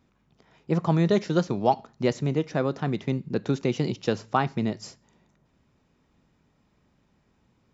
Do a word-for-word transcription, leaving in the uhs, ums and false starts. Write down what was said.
If a commuter chooses to walk, the estimated travel time between the two stations is just five minutes